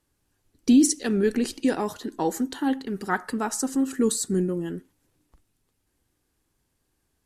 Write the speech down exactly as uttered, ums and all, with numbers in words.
Dies ermöglicht ihr auch den Aufenthalt im Brackwasser von Flussmündungen.